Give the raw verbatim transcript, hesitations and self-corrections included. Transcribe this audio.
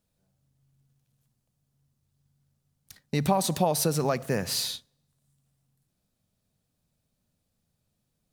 The Apostle Paul says it like this.